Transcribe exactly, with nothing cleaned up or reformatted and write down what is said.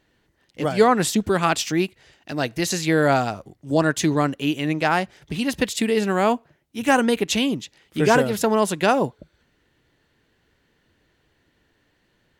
If right. you're on a super hot streak and like this is your uh, one or two run eight inning guy, but he just pitched two days in a row, you got to make a change. You got to sure. give someone else a go.